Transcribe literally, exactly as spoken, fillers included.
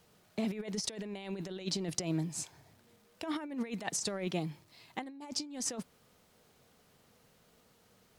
Have you read the story of the man with the legion of demons? Go home and read that story again. And imagine yourself